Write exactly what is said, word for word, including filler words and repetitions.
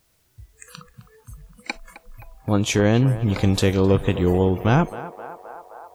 Once you're in, you can take a look at your world map.